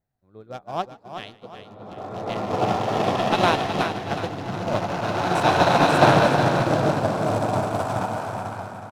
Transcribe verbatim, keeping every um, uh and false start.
ผมรู้ว่าอ๋ออยู่ตรงไหนตรงไหนตรงไหนตลาดตลาด